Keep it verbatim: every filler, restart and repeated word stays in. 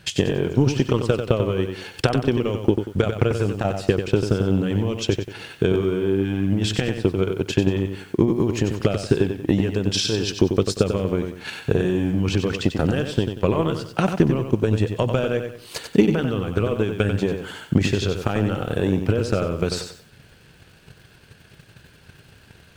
Właśnie w Muszli Koncertowej w tamtym roku była prezentacja przez najmłodszych mieszkańców, czyli uczniów klas jeden trzy szkół podstawowych, możliwości tanecznych, polonez, a w tym roku będzie oberek i będą nagrody, będzie, myślę, że fajna impreza.